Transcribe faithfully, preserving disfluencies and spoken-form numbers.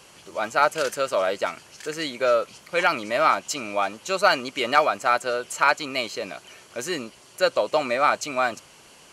晚刹车的车手来讲，这是一个会让你没办法进弯。就算你比人家晚刹车插进内线了，可是你这抖动没办法进弯